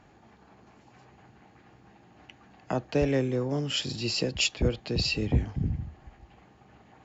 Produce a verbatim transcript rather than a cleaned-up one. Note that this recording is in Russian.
отель элеон шестьдесят четвертая серия